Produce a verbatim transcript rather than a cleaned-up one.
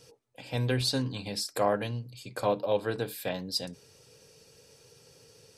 Henderson in his garden he called over the fence and